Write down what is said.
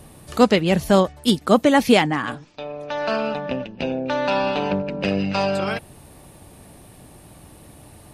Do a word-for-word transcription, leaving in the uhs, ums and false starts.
COPE Bierzo y COPE Laciana.